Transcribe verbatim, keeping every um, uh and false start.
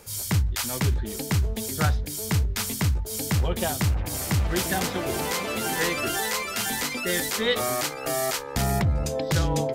It's not good for you. Trust me. Work out three times a week. It's very good. Stay fit. So